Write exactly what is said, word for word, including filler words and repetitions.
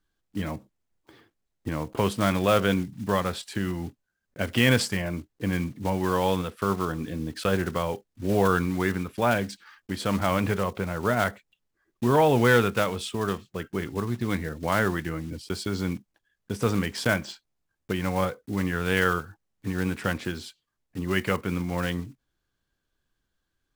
you know, you know, post nine eleven brought us to Afghanistan. And then while we were all in the fervor and, and excited about war and waving the flags, we somehow ended up in Iraq. We were all aware that that was sort of like, wait, what are we doing here? Why are we doing this? This isn't, this doesn't make sense. But you know what? When you're there and you're in the trenches and you wake up in the morning